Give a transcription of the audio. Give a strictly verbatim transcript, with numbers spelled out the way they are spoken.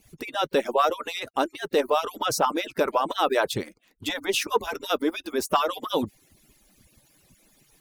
જયંતીના તહેવારોને અન્ય તહેવારોમાં સામેલ કરવામાં આવ્યા છે, જે વિશ્વભરના વિવિધ વિસ્તારોમાં